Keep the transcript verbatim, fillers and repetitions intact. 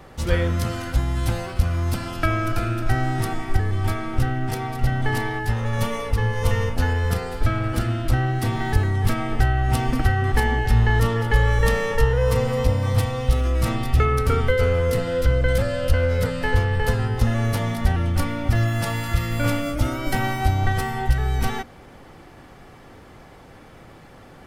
Flame.